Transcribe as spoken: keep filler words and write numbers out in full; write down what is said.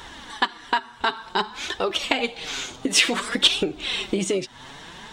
Okay, it's working. These things.